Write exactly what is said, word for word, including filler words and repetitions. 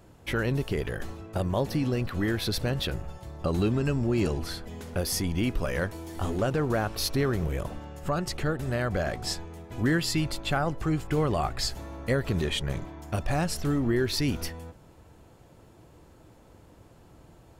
indicator, a multi-link rear suspension, aluminum wheels, a C D player, a leather-wrapped steering wheel, front curtain airbags, rear seat child-proof door locks, air conditioning, a pass-through rear seat,